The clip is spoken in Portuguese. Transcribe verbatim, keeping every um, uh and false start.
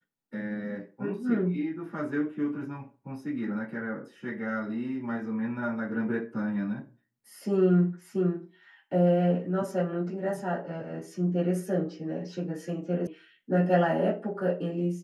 eh, Uhum. conseguido fazer o que outros não conseguiram, né, que era chegar ali mais ou menos na na Grã-Bretanha, né. Sim, sim. Eh, nossa, é muito engraçado, é, assim, interessante, né, chega a ser interessante. Naquela época, eles